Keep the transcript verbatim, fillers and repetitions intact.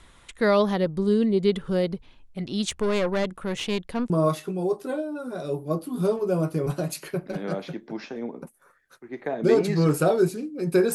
Each girl had a blue knitted hood and each boy a red crocheted comforter. Eu acho que uma outra, outro ramo da matemática. Eu acho que puxa aí uma... Porque, cara, não, bem tipo, isso... sabe assim? É interessante.